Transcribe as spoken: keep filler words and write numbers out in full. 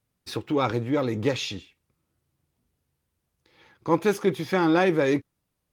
surtout à réduire les gâchis. Quand est-ce que tu fais un live avec